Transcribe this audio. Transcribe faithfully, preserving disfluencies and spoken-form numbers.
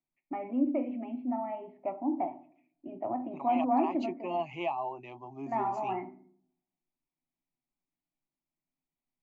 Mas infelizmente não é isso que acontece. Então, assim, não quando é a antes prática você... real, né? Vamos dizer não, assim. Não, não é.